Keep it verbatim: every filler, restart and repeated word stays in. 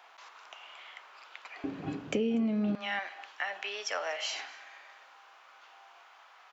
Ты на меня обиделась?